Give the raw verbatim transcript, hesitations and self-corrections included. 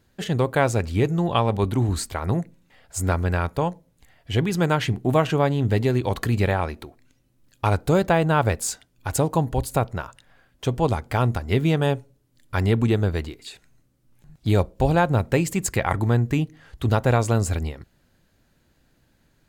dokázať jednu alebo druhú stranu, znamená to, že by sme našim uvažovaním vedeli odkryť realitu. Ale to je tá jedna vec a celkom podstatná, čo podľa Kanta nevieme a nebudeme vedieť. Jeho pohľad na teistické argumenty tu nateraz len zhrniem.